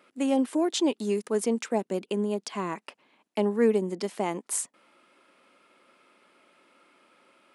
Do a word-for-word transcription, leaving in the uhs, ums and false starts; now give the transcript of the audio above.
The unfortunate youth was intrepid in the attack and rude in the defense.